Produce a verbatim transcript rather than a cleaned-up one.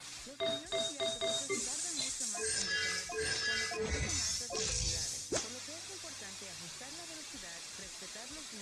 Los riñones y artrópodos tardan mucho más en detenerse cuando transitan altas velocidades, por lo que es importante ajustar la velocidad, respetar los